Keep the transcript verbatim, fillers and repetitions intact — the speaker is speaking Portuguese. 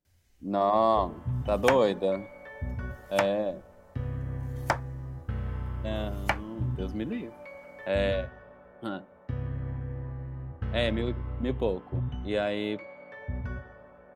Não, tá doida? É. Não, Deus me livre. É. hã, É, mil, e- mil e pouco. E aí,